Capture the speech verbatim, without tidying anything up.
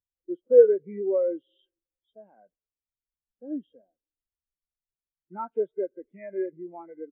it was clear that he was sad, very sad. Not just that the candidate he wanted to